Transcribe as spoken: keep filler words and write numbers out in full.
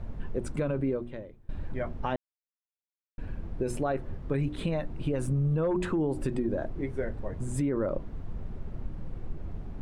It's gonna be okay. Yeah. I this life, but he can't. He has no tools to do that. Exactly. Zero.